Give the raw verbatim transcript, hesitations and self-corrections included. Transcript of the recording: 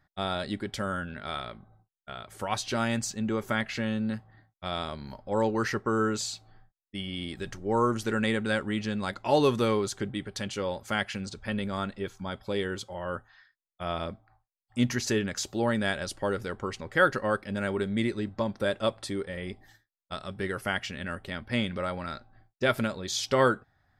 Uh, you could turn uh, uh, Frost Giants into a faction, um, Oral Worshippers, the the dwarves that are native to that region. Like, all of those could be potential factions depending on if my players are uh, interested in exploring that as part of their personal character arc, and then I would immediately bump that up to a a bigger faction in our campaign. But I want to definitely start